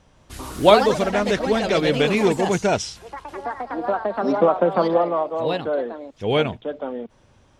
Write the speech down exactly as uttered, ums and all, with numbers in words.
Waldo Fernández Cuenca, bienvenido, ¿cómo estás? Un placer saludarlos a todos ustedes. Qué bueno.